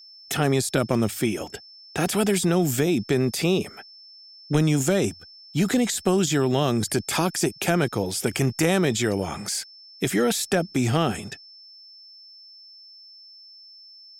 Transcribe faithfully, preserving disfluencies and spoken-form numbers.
time you step on the field. That's why there's no vape in team. When you vape, you can expose your lungs to toxic chemicals that can damage your lungs. If you're a step behind,